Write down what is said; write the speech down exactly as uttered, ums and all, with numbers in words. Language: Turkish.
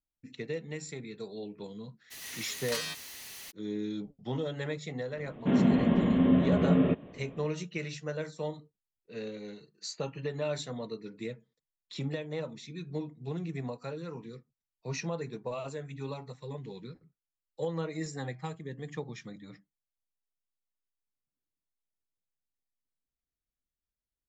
ülkede ne seviyede olduğunu, işte e, bunu önlemek için neler yapmamız gerektiğini ya da teknolojik gelişmeler son e, statüde ne aşamadadır diye kimler ne yapmış gibi bu, bunun gibi makaleler oluyor. Hoşuma da gidiyor. Bazen videolarda falan da oluyor. Onları izlemek, takip etmek çok hoşuma gidiyor.